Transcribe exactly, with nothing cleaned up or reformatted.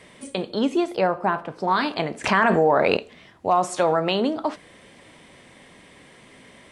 It's an easiest aircraft to fly in its category, while still remaining a